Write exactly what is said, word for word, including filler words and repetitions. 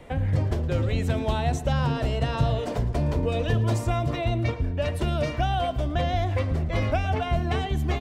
The reason why I started out, well, it was something that took over me. It paralyzed me.